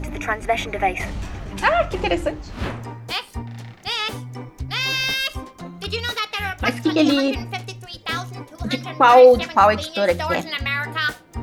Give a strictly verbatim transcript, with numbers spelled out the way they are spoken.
the transmission device. Ah, que interessante. Mas o que, que ele... De qual, de qual editora que é?